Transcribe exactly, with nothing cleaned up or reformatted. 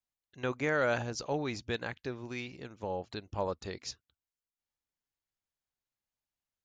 Nogueira has always been actively involved in politics.